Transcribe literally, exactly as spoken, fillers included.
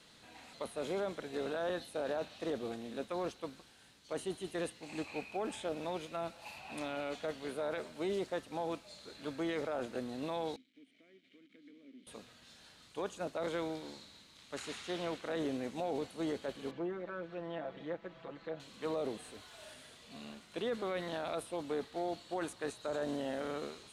Пассажирам предъявляется ряд требований. Для того, чтобы посетить Республику Польша, нужно э, как бы выехать могут любые граждане, но пускай только белорусов. Точно так же у посещения Украины могут выехать любые граждане, а въехать только белорусы. Требования особые по польской стороне